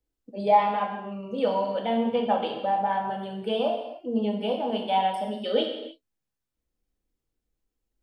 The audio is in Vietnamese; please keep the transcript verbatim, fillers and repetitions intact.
Người già mà ví dụ đang trên tàu điện và bà mà nhường ghế nhường ghế cho người già là sẽ bị chửi.